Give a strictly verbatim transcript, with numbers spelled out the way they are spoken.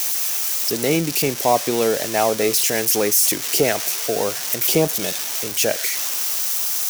The name became popular and nowadays translates to camp or encampment in Czech.